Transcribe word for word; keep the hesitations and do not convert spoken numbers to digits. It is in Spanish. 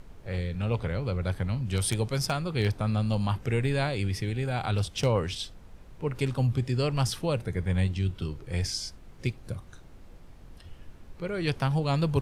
Eh, no lo creo, de verdad que no. Yo sigo pensando que ellos están dando más prioridad y visibilidad a los shorts, porque el competidor más fuerte que tiene YouTube es TikTok. Pero ellos están jugando por